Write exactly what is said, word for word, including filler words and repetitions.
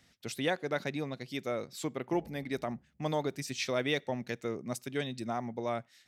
Потому что я, когда ходил на какие-то суперкрупные, где там много тысяч человек, по-моему, какая-то на стадионе «Динамо» была